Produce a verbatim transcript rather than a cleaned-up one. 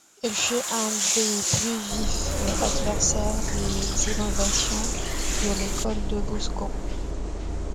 Il fut un des plus vifs adversaires des innovations de l'école de Boscan.